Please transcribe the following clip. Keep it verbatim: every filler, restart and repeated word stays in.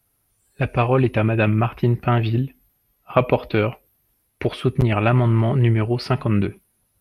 La parole est à Madame Martine Pinville, rapporteure, pour soutenir l'amendement numéro cinquante-deux.